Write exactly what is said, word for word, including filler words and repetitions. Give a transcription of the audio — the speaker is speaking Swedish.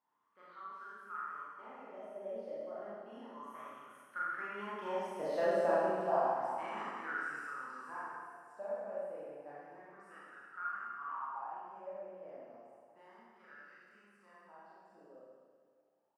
The Whole Foods Market, every destination for unbeatable savings. From premium gifts to show-stopping flowers and irresistible desserts. Start by saving thirty-three percent with Prime on all body care and candles. Then get a fifteen step touch of tulip.